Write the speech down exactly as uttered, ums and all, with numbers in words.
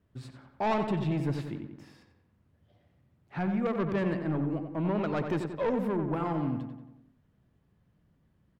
onto Jesus' feet. Have you ever been in a, a moment like this, overwhelmed